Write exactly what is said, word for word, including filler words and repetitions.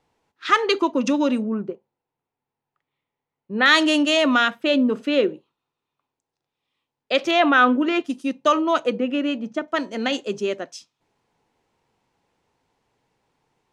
hande koko jogori wulde nange nge ma feeñ no feewi ete ma nguleki ki tolno e degereji capanɗe nayi e jeetati